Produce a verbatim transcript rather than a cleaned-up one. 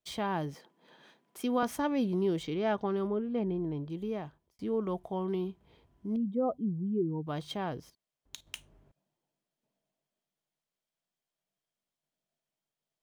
Charles. Tiwa Savage ni òṣèré akọrin ọmọ orílẹ̀-èdè Nàìjíríà tí ó lọ kọrin níjọ́ ìwúyè Ọba Charles.